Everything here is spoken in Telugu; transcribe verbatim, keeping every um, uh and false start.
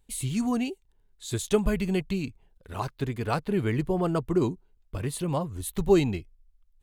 సీఈఓని సిస్టం బయటికి నెట్టి రాత్రికి రాత్రి వెళ్లిపోమన్నప్పుడు పరిశ్రమ విస్తుపోయింది.